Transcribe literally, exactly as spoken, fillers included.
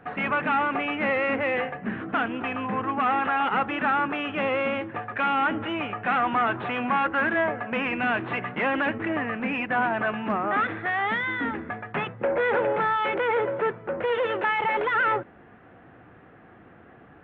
சிவகாமியே அன்பின் உருவான அபிராமியே காஞ்சி காமாட்சி மதுரை மீனாட்சி எனக்கு நீதானம்மா